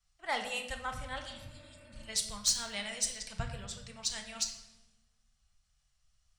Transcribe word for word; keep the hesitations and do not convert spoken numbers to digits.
Para el Día Internacional del Responsable, a nadie se le escapa que en los últimos años